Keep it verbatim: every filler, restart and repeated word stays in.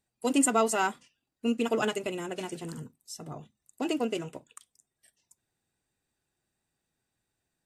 konting sabaw sa, yung pinakuluan natin kanina, lagyan natin siya ng ano, sabaw. Konting-konti lang po.